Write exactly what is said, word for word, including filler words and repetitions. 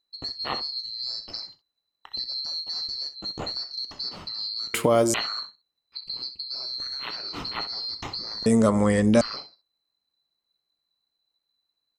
twazinga mwenda